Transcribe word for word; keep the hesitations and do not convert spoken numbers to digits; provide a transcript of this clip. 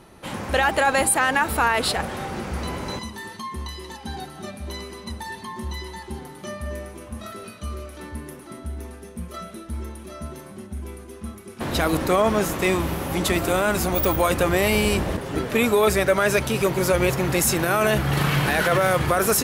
para atravessar na faixa. Thiago Thomas, tenho vinte e oito anos, sou motoboy também. Muito perigoso, ainda mais aqui que é um cruzamento que não tem sinal, né? Aí acaba vários acidentes.